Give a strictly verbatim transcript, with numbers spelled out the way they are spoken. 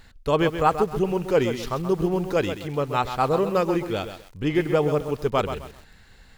তবে প্রাতঃভ্রমণকারী, সান্ধ্যভ্রমণকারী কিংবা সাধারণ নাগরিকরা ব্রিগেড ব্যবহার করতে পারবেন।